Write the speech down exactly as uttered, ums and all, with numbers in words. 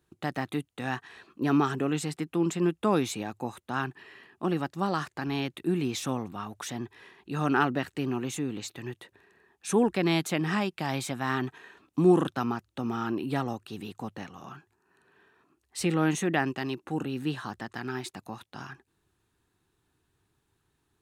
tätä tyttöä ja mahdollisesti tunsi nyt toisia kohtaan, olivat valahtaneet yli solvauksen, johon Albertine oli syyllistynyt, sulkeneet sen häikäisevään, murtamattomaan jalokivikoteloon. Silloin sydäntäni puri viha tätä naista kohtaan.